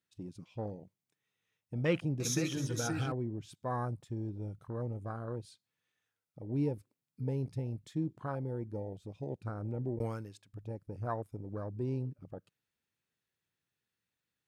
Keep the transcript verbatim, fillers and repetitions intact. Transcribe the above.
as a whole. In making decisions about how we respond to the coronavirus, uh, we have maintained two primary goals the whole time. Number one is to protect the health and the well-being of our